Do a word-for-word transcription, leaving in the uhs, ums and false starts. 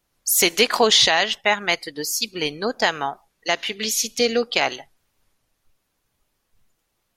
Ces décrochages permettent de cibler notamment la publicité locale.